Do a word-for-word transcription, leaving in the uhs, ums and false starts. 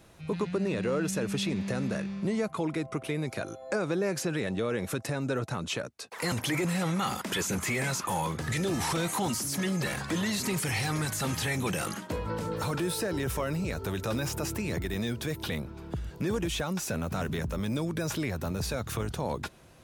och upp- och nerrörelser för kindtänder. Nya Colgate Proclinical. Överlägsen rengöring för tänder och tandkött. Äntligen hemma presenteras av Gnosjö Konstsmide. Belysning för hemmet samt trädgården. Har du säljerfarenhet och vill ta nästa steg i din utveckling? Nu har du chansen att arbeta med Nordens ledande sökföretag.